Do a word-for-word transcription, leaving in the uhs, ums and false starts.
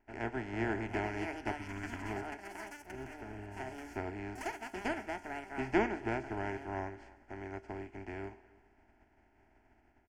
And every year he donates something to his work. So he's, he's doing his best to right his wrongs. He's doing his best to right his wrongs. I mean, that's all he can do.